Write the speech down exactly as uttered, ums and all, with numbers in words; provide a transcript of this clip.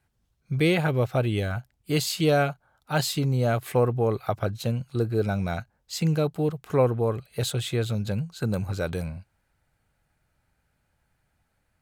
बे हाबाफारिया Asia अशिनिया floorball आफादजों लोगो नांना सिंगापुर फ्ल'रबल एस'सिएशनजों जोनोम होजादों।